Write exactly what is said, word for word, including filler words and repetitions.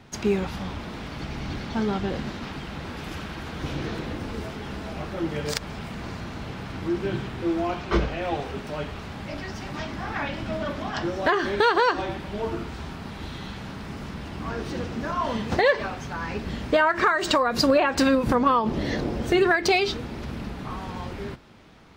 It's beautiful. I love it. I'll come get it. We've just been watching the hail. It's like... It just hit my car. I didn't know what it was. You're like, like quarters. Oh, I should have known. You were outside. Yeah, our car's tore up, so we have to move from home. See the rotation?